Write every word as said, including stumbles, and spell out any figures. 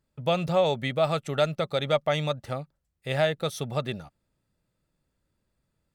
ନିର୍ବନ୍ଧ ଓ ବିବାହ ଚୂଡ଼ାନ୍ତ କରିବା ପାଇଁ ମଧ୍ୟ ଏହା ଏକ ଶୁଭ ଦିନ ।